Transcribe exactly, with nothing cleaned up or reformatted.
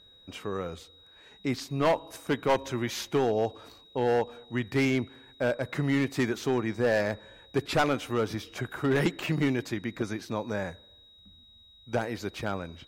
for us. It's not for God to restore or redeem a, a community that's already there. The challenge for us is to create community because it's not there. That is the challenge.